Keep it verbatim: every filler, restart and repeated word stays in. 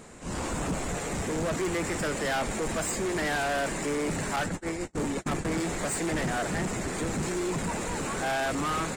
तो अभी लेके चलते हैं आपको पश्चिमी नयार के घाट पे। तो यहाँ पे पश्चिमी नयार है जो कि माँ